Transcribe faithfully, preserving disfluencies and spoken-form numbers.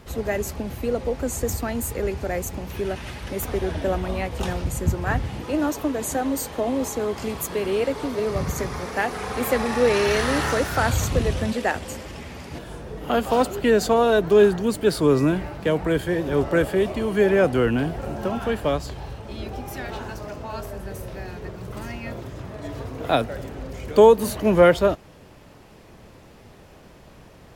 Lugares com fila, poucas sessões eleitorais com fila nesse período pela manhã aqui na Unicesumar, e nós conversamos com o seu Euclides Pereira, que veio logo cedo votar, e segundo ele, foi fácil escolher candidato. Ah, é fácil porque só é dois, duas pessoas, né? Que é o prefeito, é o prefeito e o vereador, né? Então foi fácil. E o que, que o senhor acha das propostas da, da, da campanha? Ah, todos conversam